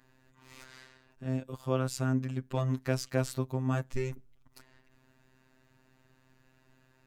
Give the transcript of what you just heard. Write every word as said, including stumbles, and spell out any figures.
Ε, ο Χορασάντι λοιπόν κασκά στο κομμάτι